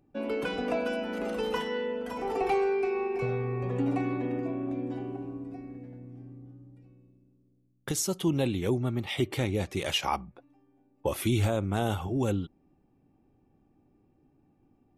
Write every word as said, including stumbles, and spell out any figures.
قصتنا اليوم من حكايات أشعب، وفيها ما هو ال...